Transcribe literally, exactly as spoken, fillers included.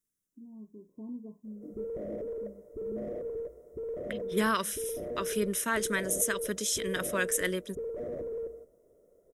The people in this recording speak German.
Ja, so kleine Sachen. Ja, auf, auf jeden Fall. Ich meine, das ist ja auch für dich ein Erfolgserlebnis.